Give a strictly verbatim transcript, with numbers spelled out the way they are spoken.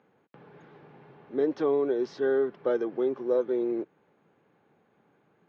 Mentone is served by the Wink-Loving